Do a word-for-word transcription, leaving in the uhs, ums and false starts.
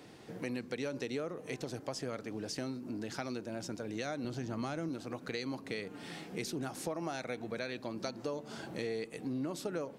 En el periodo anterior estos espacios de articulación dejaron de tener centralidad, no se llamaron. Nosotros creemos que es una forma de recuperar el contacto, eh, no solo